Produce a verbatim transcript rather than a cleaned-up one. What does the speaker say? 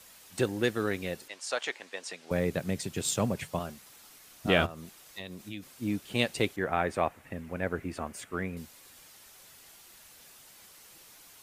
delivering it in such a convincing way that makes it just so much fun. Yeah. Um, and you you can't take your eyes off of him whenever he's on screen.